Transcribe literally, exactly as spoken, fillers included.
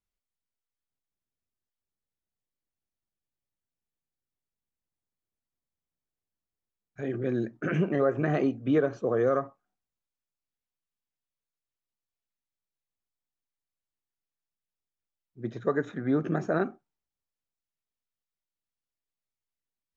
طيب ال- وزنها ايه، كبيرة صغيرة؟ بتتواجد في البيوت مثلا؟